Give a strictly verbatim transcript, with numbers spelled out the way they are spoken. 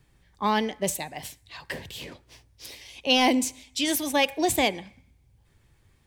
on the Sabbath. How could you? And Jesus was like, listen,